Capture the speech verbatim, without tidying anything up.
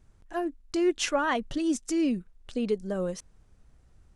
"Oh, do try, please do," pleaded Lois.